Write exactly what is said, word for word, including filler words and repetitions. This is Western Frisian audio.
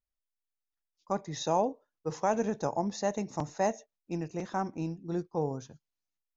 Kortisol befoarderet de omsetting fan fet yn it lichem yn glukoaze.